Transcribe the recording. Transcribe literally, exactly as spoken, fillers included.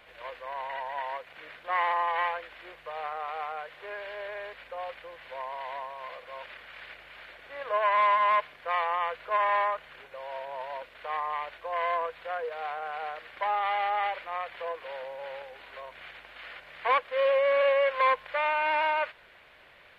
Ha kilopták,